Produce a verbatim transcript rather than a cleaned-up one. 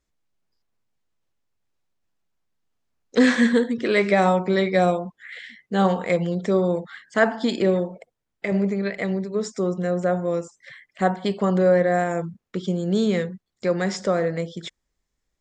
Que legal, que legal. Não, é muito. Sabe que eu. É muito, engra- é muito gostoso, né? Os avós. Sabe que quando eu era pequenininha, tem uma história, né? Que